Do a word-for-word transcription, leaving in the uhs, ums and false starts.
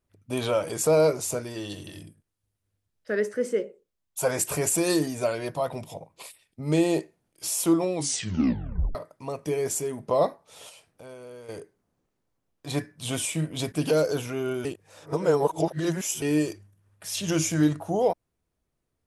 Déjà. Et ça, ça les, Ça allait stresser. ça les stressait et ils n'arrivaient pas à comprendre. Mais selon si m'intéressait ou pas, euh, j'ai- je suis, j'étais, ga- je, non mais en gros, j'ai vu, et si je suivais le cours,